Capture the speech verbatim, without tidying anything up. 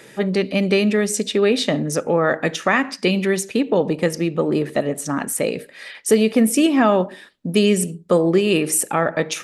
in, in dangerous situations or attract dangerous people because we believe that it's not safe. So you can see how these beliefs are attracted